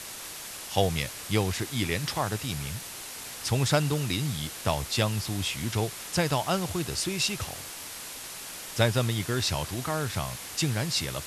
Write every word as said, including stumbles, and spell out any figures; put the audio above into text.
后面又是一连串的地名，从山东临沂到江苏徐州，再到安徽的睢溪口，在这么一根小竹竿上，竟然写了